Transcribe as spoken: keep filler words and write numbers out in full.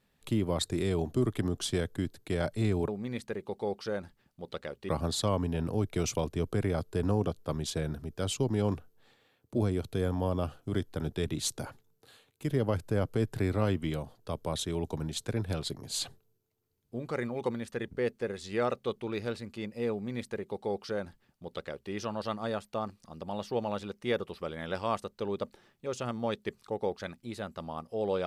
kiivaasti E U:n pyrkimyksiä kytkeä E U-ministerikokoukseen, mutta käytti rahan saaminen oikeusvaltioperiaatteen noudattamiseen, mitä Suomi on puheenjohtajan maana yrittänyt edistää. Kirjavaihtaja Petri Raivio tapasi ulkoministerin Helsingissä. Unkarin ulkoministeri Péter Szijjártó tuli Helsinkiin E U-ministerikokoukseen, mutta käytti ison osan ajastaan antamalla suomalaisille tiedotusvälineille haastatteluita, joissa hän moitti kokouksen isäntämaan oloja